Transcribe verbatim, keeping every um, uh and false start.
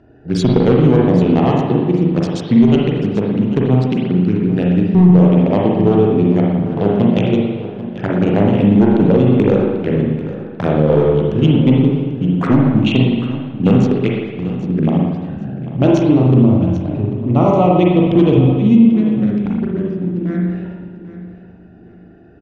Wysoko wordt onze laatste infrastructuren echt tot ingevaste punten zijn de voetbal en oud worden in de geval van eigenlijk gaan vervangen en die ook wel in de drieëntwintig die crew mission mensen echt in de maan. Mensen naar de maan. NASA ligt op tweeduizend vierentwintig